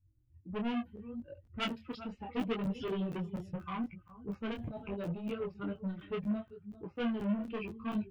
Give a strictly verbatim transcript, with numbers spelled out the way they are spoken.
bunun tartışması تقدر شيء بزنس معاك وصلتنا طلبية وصلتنا خدمة وصلنا المنتج وكان